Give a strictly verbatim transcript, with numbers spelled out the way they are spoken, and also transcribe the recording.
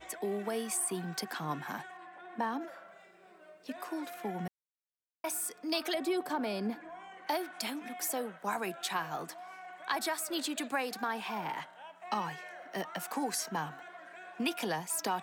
always seemed to calm her. Ma'am, you called for me. Yes, Nicola, do come in. Oh, don't look so worried, child. I just need you to braid my hair. Aye, uh, of course, ma'am. Nicola started